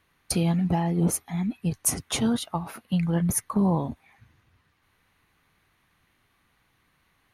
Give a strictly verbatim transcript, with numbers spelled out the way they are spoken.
Christian values and is a Church of England school.